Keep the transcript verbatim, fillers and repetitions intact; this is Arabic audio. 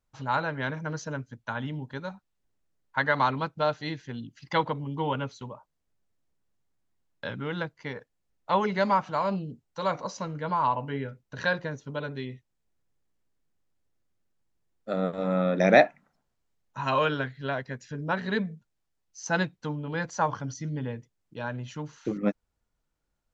في العالم، يعني احنا مثلا في التعليم وكده، حاجه معلومات بقى في ايه، في ال- في الكوكب من جوه نفسه بقى. آه، بيقول لك آه، اول جامعه في العالم طلعت اصلا جامعه عربيه، تخيل كانت في بلد ايه؟ آه العراق. هقول لك، لا كانت في المغرب، سنه ثمانمائة وتسعة وخمسين ميلادي، يعني شوف.